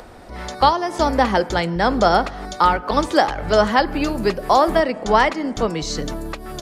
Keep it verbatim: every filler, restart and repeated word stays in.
Call us on the helpline number. Our counselor will help you with all the required information.